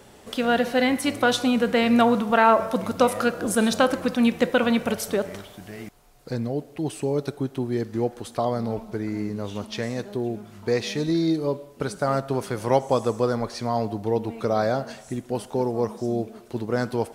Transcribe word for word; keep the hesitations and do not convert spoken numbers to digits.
Такива референции, това ще ни даде много добра подготовка за нещата, които ни те първа ни предстоят. Едно от условията, които ви е било поставено при назначението, беше ли представянето в Европа да бъде максимално добро до края или по-скоро върху подобрението в